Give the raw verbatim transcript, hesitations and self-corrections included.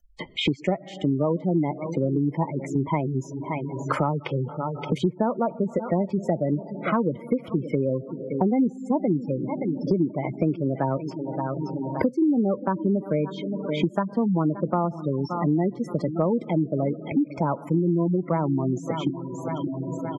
She stretched and rolled her neck to relieve her aches and pains. Crikey. If she felt like this at thirty-seven, how would fifty feel? And then seventy. Didn't bear thinking about. Putting the milk back in the fridge, she sat on one of the bar stools and noticed that a gold envelope peeked out from the normal brown ones that she